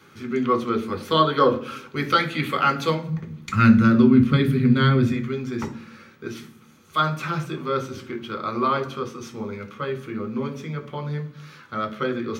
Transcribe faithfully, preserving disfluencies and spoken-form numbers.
You bring God's word for us. Father God, we thank you for Anton, and uh, Lord, we pray for him now as he brings this, this fantastic verse of scripture alive to us this morning. I pray for your anointing upon him, and I pray that your